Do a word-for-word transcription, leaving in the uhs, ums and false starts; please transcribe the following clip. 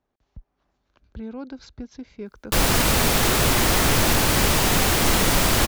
природа в спецэффектах